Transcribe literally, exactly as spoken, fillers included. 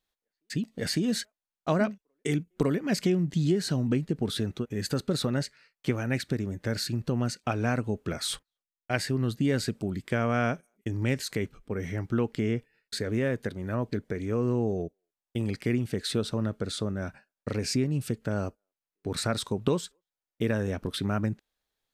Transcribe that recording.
Sí, así es. Ahora, el problema es que hay un diez a un veinte por ciento de estas personas que van a experimentar síntomas a largo plazo. Hace unos días se publicaba en Medscape, por ejemplo, que se había determinado que el periodo en el que era infecciosa una persona recién infectada por SARS CoV dos era de aproximadamente